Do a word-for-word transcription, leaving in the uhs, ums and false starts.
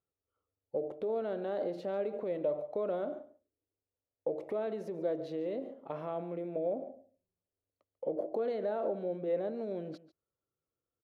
okutoorana eki arikwenda kukora, okutwarizibwa gye aha murimo, okukorera omu mbeera nungi.